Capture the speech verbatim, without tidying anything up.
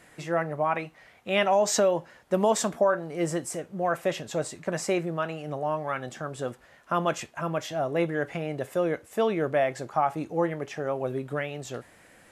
easier on your body. And also, the most important is it's more efficient. So it's going to save you money in the long run in terms of how much how much uh, labor you're paying to fill your fill your bags of coffee or your material, whether it be grains or